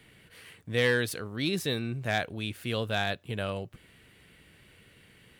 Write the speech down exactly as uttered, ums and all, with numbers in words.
There's a reason that we feel that, you know,